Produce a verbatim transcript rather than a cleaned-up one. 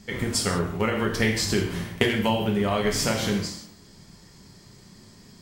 tickets or whatever it takes to get involved in the August sessions.